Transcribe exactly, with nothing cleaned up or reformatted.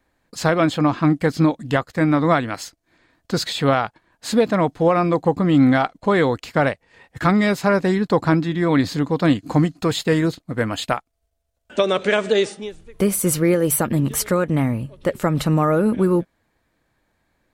裁判所の判決の逆転などがあります。トゥスク氏は、すべてのポーランド国民が声を聞かれ、歓迎されていると感じるようにすることにコミットしていると述べました。This is really something extraordinary that from tomorrow we will